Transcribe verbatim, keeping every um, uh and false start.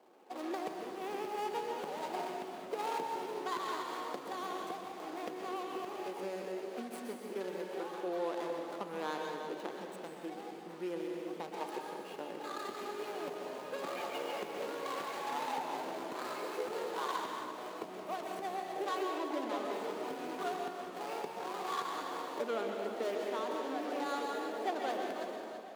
Everyone, the third class, celebrate.